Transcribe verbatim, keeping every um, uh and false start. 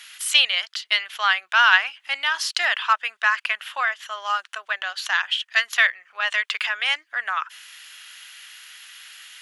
seen it in flying by, and now stood hopping back and forth along the window sash, uncertain whether to come in or not.